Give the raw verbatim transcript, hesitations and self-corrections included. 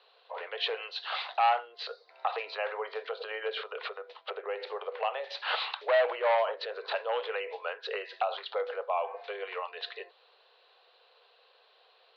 or emissions, and I think everybody's interested in this for the for the for the greater good of the planet. Where we are in terms of technology enablement is, as we've spoken about earlier on this. In